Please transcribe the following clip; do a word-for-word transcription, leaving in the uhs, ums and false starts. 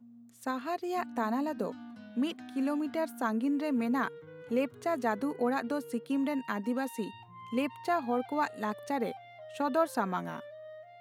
ᱥᱟᱦᱟᱨ ᱨᱮᱭᱟᱜ ᱛᱟᱱᱟᱞᱟ ᱫᱚ ᱢᱤᱫ ᱠᱤᱞᱳᱢᱤᱴᱟᱨ ᱥᱟᱹᱜᱤᱧ ᱨᱮ ᱢᱮᱱᱟᱜ ᱞᱮᱯᱪᱟ ᱡᱟᱹᱫᱩ ᱚᱲᱟᱜ ᱫᱚ ᱥᱤᱠᱤᱢ ᱨᱮᱱ ᱟᱹᱫᱤᱵᱟᱹᱥᱤ ᱞᱮᱯᱪᱟ ᱦᱚᱲ ᱠᱚᱣᱟᱜ ᱞᱟᱠᱪᱟᱨ ᱮ ᱥᱚᱫᱚᱨ ᱥᱟᱢᱟᱝᱼᱟ ᱾